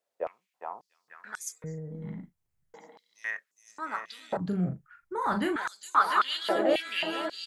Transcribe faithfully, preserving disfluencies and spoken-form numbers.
うん、まだでもまあでもまあでも